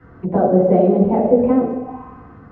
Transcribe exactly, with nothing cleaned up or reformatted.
He felt the same and kept his counsel.